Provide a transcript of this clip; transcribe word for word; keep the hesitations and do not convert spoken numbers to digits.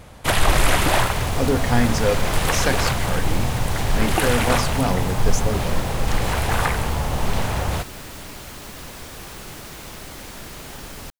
Other kinds of sex party may fare less well with this logo.